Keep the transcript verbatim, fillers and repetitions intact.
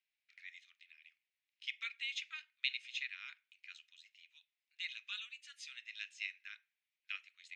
Credito ordinario. Chi partecipa beneficerà, in caso positivo, della valorizzazione dell'azienda. Dati questi